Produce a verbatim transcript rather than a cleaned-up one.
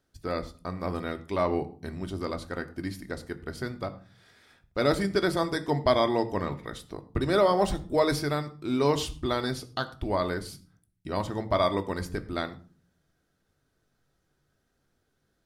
Estás andando en el clavo en muchas de las características que presenta, pero es interesante compararlo con el resto. Primero vamos a cuáles eran los planes actuales y vamos a compararlo con este plan